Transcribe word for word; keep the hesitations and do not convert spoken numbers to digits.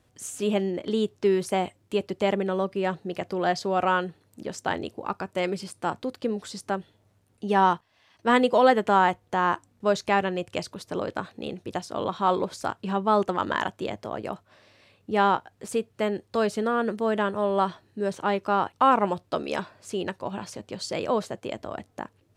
siihen liittyy se tietty terminologia, mikä tulee suoraan jostain niin kuin akateemisista tutkimuksista. Ja vähän niin kuin oletetaan, että voisi käydä niitä keskusteluita, niin pitäisi olla hallussa ihan valtava määrä tietoa jo. Ja sitten toisinaan voidaan olla myös aika armottomia siinä kohdassa, että jos ei ole sitä tietoa, että